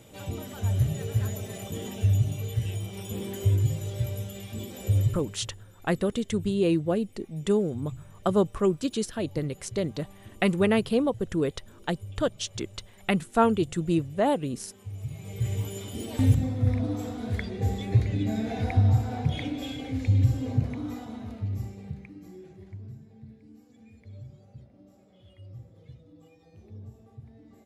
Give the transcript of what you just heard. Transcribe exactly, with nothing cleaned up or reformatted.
Approached, I thought it to be a white dome of a prodigious height and extent, and when I came up to it, I touched it and found it to be very